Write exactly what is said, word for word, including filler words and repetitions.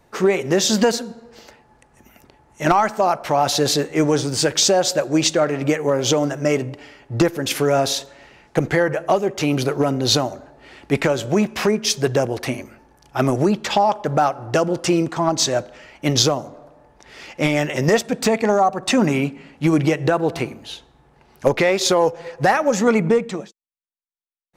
create. This is this, in our thought process, it, it was the success that we started to get with our zone that made a difference for us compared to other teams that run the zone. Because we preached the double team. I mean, we talked about double team concept in zone. And in this particular opportunity, you would get double teams. Okay, so that was really big to us.